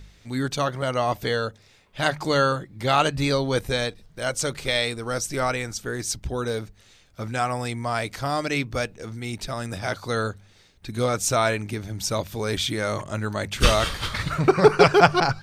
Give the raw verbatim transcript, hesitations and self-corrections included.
We were talking about it off air. Heckler, got to deal with it. That's okay. The rest of the audience very supportive of not only my comedy, but of me telling the heckler to go outside and give himself fellatio under my truck.